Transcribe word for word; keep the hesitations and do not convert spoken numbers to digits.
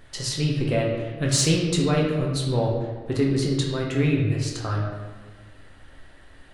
to sleep again, and seemed to wake once more, but it was into my dream this time.